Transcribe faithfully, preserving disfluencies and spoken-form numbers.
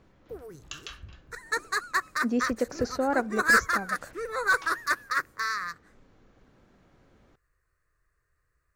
десять аксессуаров для приставок.